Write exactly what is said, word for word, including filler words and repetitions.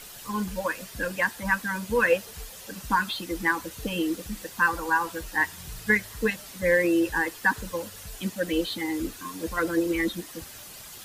own voice. So yes, they have their own voice, but the song sheet is now the same because the cloud allows us that very quick, very uh, accessible information um, with our learning management system.